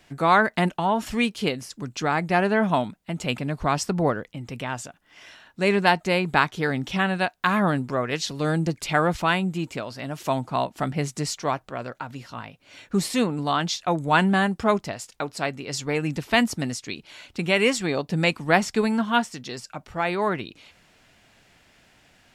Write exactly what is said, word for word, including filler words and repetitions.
Gar and all three kids were dragged out of their home and taken across the border into Gaza. Later that day, back here in Canada, Aaron Brodich learned the terrifying details in a phone call from his distraught brother Avichai, who soon launched a one-man protest outside the Israeli Defense Ministry to get Israel to make rescuing the hostages a priority.